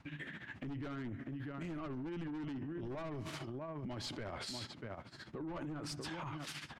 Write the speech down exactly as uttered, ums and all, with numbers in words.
And you're going, and you're going, man, I really, really, really love, love my spouse, my spouse. But right now it's but tough. Right now,